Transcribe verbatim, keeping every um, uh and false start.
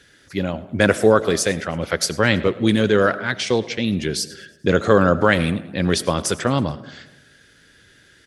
you know, metaphorically saying trauma affects the brain, but we know there are actual changes that occur in our brain in response to trauma.